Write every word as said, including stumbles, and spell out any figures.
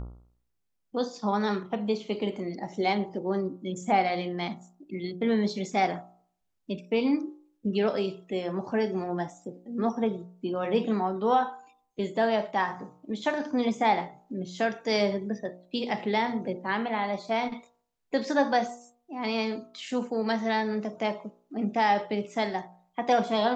بُص، هو أنا ما باحبش فكرة إن الأفلام تكون رسالة للناس، الفيلم مش رسالة، الفيلم دي رؤية مُخرِج وممثل، المُخرِج بيورّيك الموضوع بالزاوية بتاعته، مش شرط تكون رسالة، مش شرط تتبسط، في أفلام بتتعمل علشان تبسطك بس، يعني تشوفه مثلًا وأنت بتاكل، وأنت بتتسلى، حتى لو شغّال